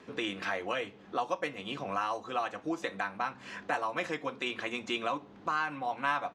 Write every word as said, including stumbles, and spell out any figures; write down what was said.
ตีนใครเว้ยเราก็เป็นอย่างนี้ของเราคือเราอาจจะพูดเสียงดังบ้างแต่เราไม่เคยกวนตีนใครจริงๆแล้วบ้านมองหน้าแบบ